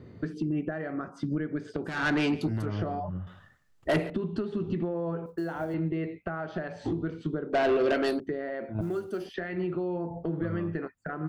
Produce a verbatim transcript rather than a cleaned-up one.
questi militari ammazzi pure questo cane in tutto no. ciò. È tutto su tipo la vendetta, cioè super super bello, veramente molto scenico. Ovviamente non sarà